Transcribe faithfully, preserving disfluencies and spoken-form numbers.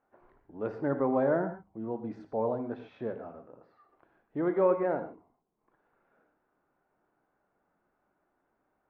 Listener beware, we will be spoiling the shit out of this. Here we go again.